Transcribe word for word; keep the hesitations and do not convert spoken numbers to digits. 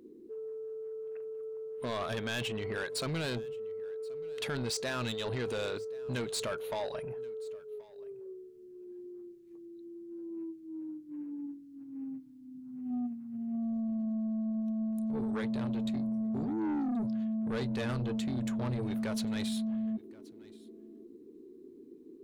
Well, I imagine you hear it, so I'm going to turn this down and you'll hear the notes start falling. Oh, right down to two. Ooh, right down to two twenty. We've got some nice